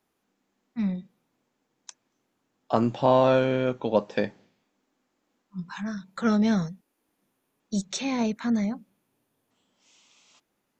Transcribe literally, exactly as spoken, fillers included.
응. 안 팔 것 같아. 안 팔아. 그러면 이케아에 파나요?